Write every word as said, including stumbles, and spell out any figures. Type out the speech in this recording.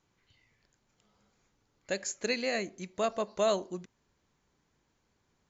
так стреляй и папа пал убивает